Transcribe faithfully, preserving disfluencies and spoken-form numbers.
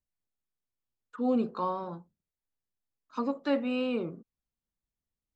좋으니까. 가격 대비